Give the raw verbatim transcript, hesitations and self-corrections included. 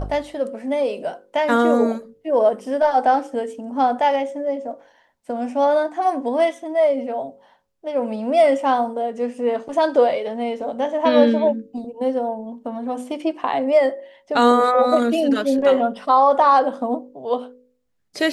但去的不是那一个。但是据我、嗯、据我知道当时的情况，大概是那种怎么说呢？他们不会是那种那种明面上的，就是互相怼的那种，但是他们是会嗯比那种怎么说 C P 牌面，就比如说会嗯，是的，定制那是的。种超大的横幅。